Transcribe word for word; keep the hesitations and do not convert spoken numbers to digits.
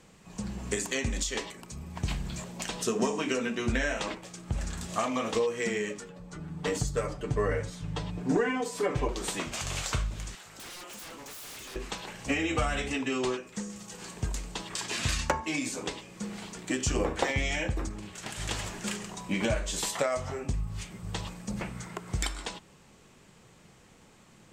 is in the chicken. So what we're gonna do now, I'm gonna go ahead and stuff the breast. Real simple procedure. Anybody can do it easily. Get you a pan. You got your stuffing.